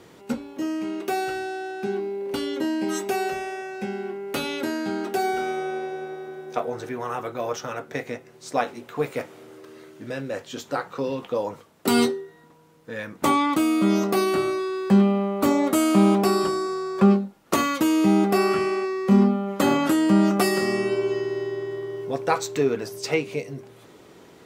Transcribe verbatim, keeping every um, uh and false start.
That one's if you want to have a go trying to pick it slightly quicker. Remember, it's just that chord going. Um, what that's doing is take it and